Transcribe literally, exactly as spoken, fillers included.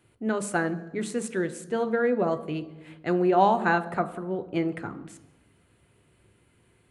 No, son, your sister is still very wealthy, and we all have comfortable incomes.